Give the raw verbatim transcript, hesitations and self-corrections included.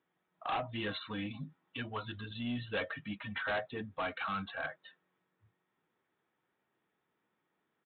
Obviously, it was a disease that could be contracted by contact.